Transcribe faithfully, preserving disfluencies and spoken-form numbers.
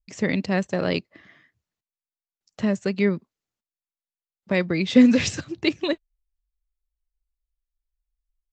certain tests that like test like your vibrations or something like